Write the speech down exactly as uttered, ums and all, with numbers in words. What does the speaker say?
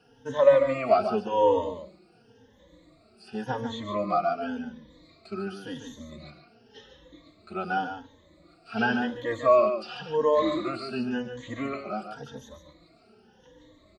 사람이 와서도 제 상식으로 말하면 들을 수 있습니다. 그러나 하나님께서 참으로 들을 수 있는 귀를 허락하셔서